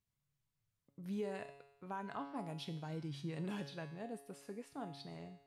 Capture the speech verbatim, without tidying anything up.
wir waren auch mal ganz schön waldig hier in Deutschland, ne? Das, das vergisst man schnell.